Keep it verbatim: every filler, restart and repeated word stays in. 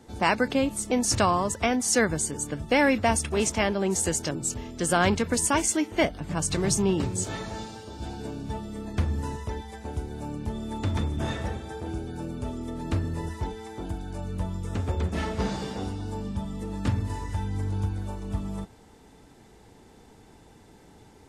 fabricates, installs, and services the very best waste handling systems designed to precisely fit a customer's needs.